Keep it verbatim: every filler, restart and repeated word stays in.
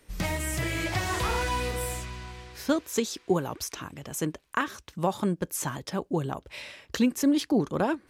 vierzig Urlaubstage, das sind acht Wochen bezahlter Urlaub. Klingt ziemlich gut, oder?